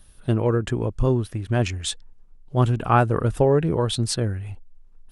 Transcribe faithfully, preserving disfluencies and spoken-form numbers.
in order to oppose these measures, wanted either authority or sincerity.